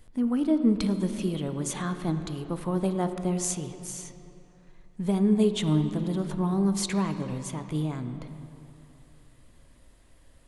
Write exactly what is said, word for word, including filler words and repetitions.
They waited until the theater was half empty before they left their seats. Then they joined the little throng of stragglers at the end.